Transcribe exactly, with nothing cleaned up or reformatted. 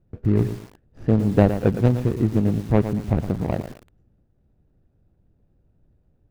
appears, saying that adventure is an important part of life.